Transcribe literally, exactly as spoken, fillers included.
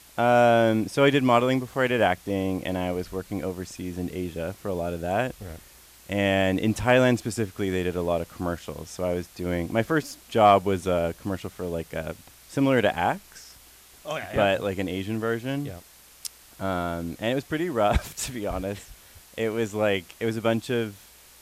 Um, so I did modeling before I did acting, and I was working overseas in Asia for a lot of that. Right. And in Thailand specifically, they did a lot of commercials. So I was doing, my first job was a commercial for like a, similar to Axe, oh, yeah, but yeah. like an Asian version. Yeah. Um, and it was pretty rough, to be honest. It was like, it was a bunch of